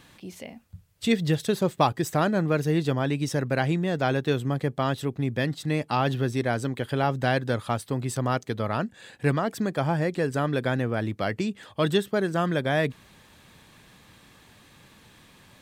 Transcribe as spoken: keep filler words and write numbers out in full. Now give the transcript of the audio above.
से। Chief justice of Pakistan Anwar Zaheer Jamali की सरबराही में अदालत उज़्मा के पाँच रुकनी बेंच ने आज वज़ीर आज़म के खिलाफ दायर दरखास्तों की समाअत के दौरान रिमार्क्स में कहा है कि इल्ज़ाम लगाने वाली पार्टी और जिस पर इल्ज़ाम लगाया